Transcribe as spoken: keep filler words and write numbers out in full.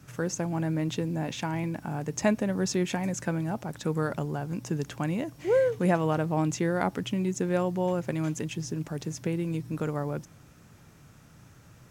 First, I want to mention that Shine, uh, the tenth anniversary of Shine is coming up October eleventh to the twentieth. Woo! We have a lot of volunteer opportunities available. If anyone's interested in participating, you can go to our website.